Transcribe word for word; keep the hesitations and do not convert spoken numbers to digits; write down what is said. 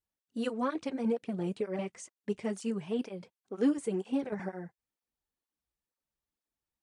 You want to manipulate your ex because you hated losing him or her.